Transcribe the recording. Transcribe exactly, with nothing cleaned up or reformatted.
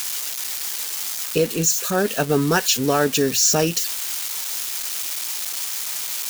It is part of a much larger site